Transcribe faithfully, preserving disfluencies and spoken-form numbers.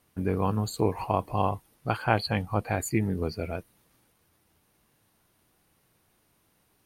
پرندگان و سرخابها و خرچنگها تاثیر میگذارد.